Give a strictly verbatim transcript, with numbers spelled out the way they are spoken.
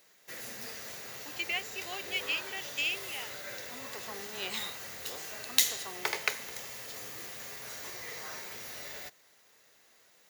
У тебя сегодня день рождения. 아무것도 정리해. 아무것도 정리해.